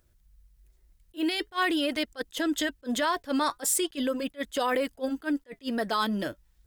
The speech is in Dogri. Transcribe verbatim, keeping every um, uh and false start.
इ'नें प्हाड़ियें दे पच्छम च पंजाह् थमां अस्सी किलोमीटर चौड़े कोंकण तटी मैदान न।